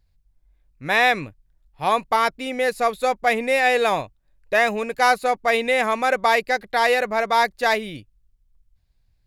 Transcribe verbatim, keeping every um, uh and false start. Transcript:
Ma'am, हम पाँतीमे सबसँ पहिने अयलहुँ तेँ हुनकासँ पहिने हमर बाइकक टायर भरबाक चाही।